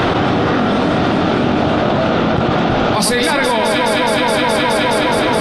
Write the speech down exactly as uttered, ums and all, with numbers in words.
Pase largo.